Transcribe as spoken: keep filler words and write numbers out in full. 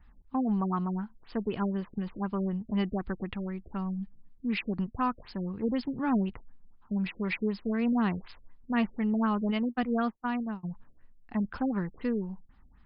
"Oh, Mamma," said the eldest Miss Evelyn in a deprecatory tone, "you shouldn't talk so. It isn't right. I'm sure she is very nice, nicer now than anybody else I know, and clever, too."